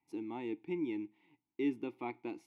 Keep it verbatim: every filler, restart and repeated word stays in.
in my opinion, is the fact that